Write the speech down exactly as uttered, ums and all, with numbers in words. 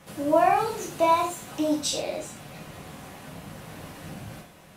World's best beaches.